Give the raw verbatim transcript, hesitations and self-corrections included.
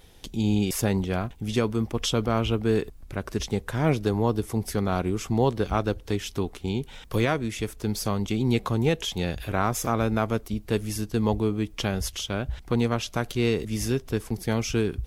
i sędzia, widziałbym potrzebę, żeby praktycznie każdy młody funkcjonariusz, młody adept tej sztuki pojawił się w tym sądzie i niekoniecznie raz, ale nawet i te wizyty mogły być częstsze, ponieważ takie wizyty funkcjonariuszy